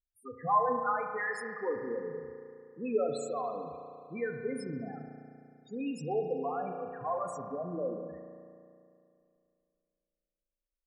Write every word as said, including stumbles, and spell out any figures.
For calling iCares Incorporated. We are sorry. We are busy now. Please hold the line or call us again later.